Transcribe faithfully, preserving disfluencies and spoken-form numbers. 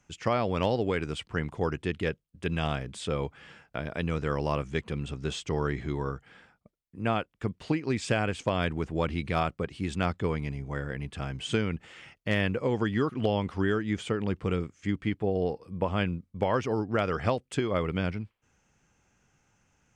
His trial went all the way to the Supreme Court. It did get denied. So I, I know there are a lot of victims of this story who are not completely satisfied with what he got, but he's not going anywhere anytime soon. And over your long career, you've certainly put a few people behind bars, or rather helped to, I would imagine.